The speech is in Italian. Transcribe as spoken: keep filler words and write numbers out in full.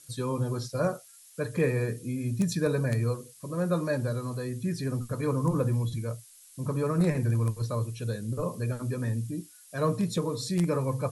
questa, perché i tizi delle major fondamentalmente erano dei tizi che non capivano nulla di musica, non capivano niente di quello che stava succedendo, dei cambiamenti. Era un tizio col sigaro, col